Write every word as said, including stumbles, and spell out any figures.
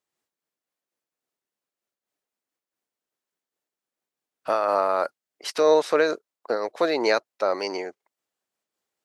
ああ、人それあの、個人に合ったメニュー